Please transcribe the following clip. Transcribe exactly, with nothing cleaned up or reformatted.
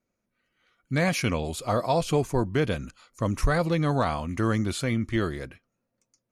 Nationals are also forbidden from traveling around during the same period.